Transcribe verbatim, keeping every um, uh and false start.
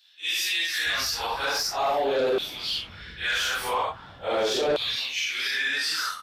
Essayer de créer un site WordPress avant les adaptations. Et à chaque fois, euh, j'ai l'impression que je faisais des titres.